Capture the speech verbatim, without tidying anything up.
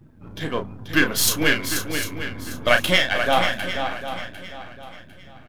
take a bit of a swim, but I can't, I got it, I got it.